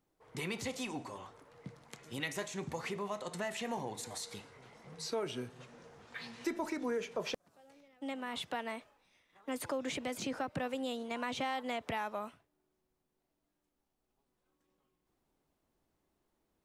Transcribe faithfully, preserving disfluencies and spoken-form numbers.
Dej mi třetí úkol. Jinak začnu pochybovat o tvé všemohoucnosti. Cože? Ty pochybuješ o vše... Nemáš, pane. Lidskou duši bez hříchu a provinění nemá žádné právo.